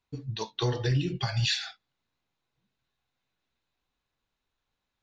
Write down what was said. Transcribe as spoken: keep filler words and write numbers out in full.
doctor Delio Paniza.